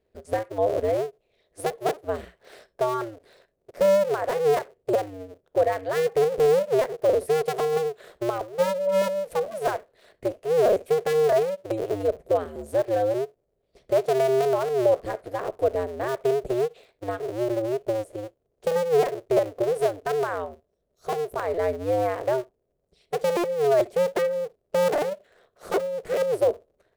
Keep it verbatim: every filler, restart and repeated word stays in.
giác ngộ đấy, rất vất vả. Còn khi mà đã nhận tiền của Đàn La Tiên Đế, nhận tổ sư cho vong linh mà vô nguyên phóng dật, thì cái người chư tăng đấy bị nghiệp quả rất lớn. Thế cho nên mới nói một hạt gạo của Đàn La Tiên Thí nặng như núi Tu Di. Cho nên nhận tiền cúng dường Tam Bảo không phải là nhẹ đâu. Thế cho nên người chư tăng tu đấy không tham dục,